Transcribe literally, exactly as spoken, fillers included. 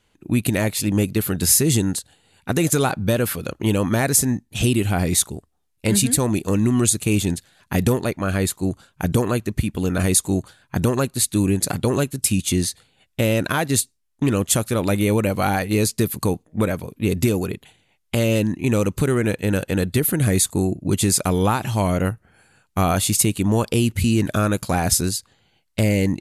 we can actually make different decisions, I think it's a lot better for them. You know, Madison hated her high school. And mm-hmm. she told me on numerous occasions, I don't like my high school. I don't like the people in the high school. I don't like the students. I don't like the teachers. And I just, you know, chucked it up like, yeah, whatever. I, yeah, it's difficult. Whatever. Yeah, deal with it. And, you know, to put her in a in a in a different high school, which is a lot harder. Uh, she's taking more A P and honor classes. And